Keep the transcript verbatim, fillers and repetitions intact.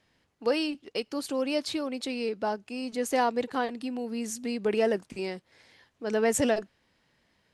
वही, एक तो स्टोरी अच्छी होनी चाहिए, बाकी जैसे आमिर खान की मूवीज भी बढ़िया लगती हैं। मतलब ऐसे लगता